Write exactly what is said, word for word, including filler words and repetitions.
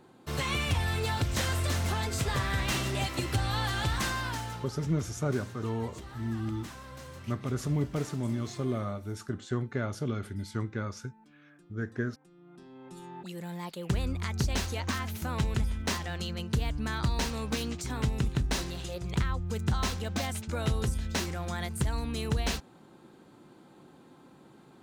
Pues es necesaria, pero mm, me parece muy parsimoniosa la descripción que hace, la definición que hace, de que es... You don't like it when I check your iPhone. I don't even get my own ringtone. When you're heading out with all your best bros, you don't wanna tell me where